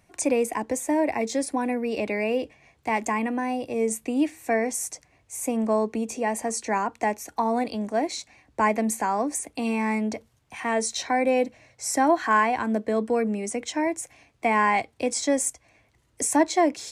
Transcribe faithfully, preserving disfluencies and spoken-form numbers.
Today's episode, I just want to reiterate that Dynamite is the first single B T S has dropped that's all in English by themselves and has charted so high on the Billboard music charts that it's just such a